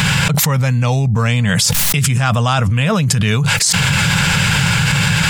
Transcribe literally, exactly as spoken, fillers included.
Look for the no-brainers. If you have a lot of mailing to do,